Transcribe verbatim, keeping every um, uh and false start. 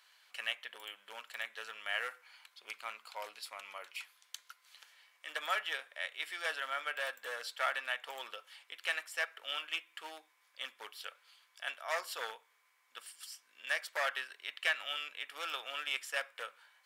connect it or we don't connect, doesn't matter. So we can call this one merge. In the merger, if you guys remember that the start and I told it can accept only two inputs, and also the next part is it can on it will only accept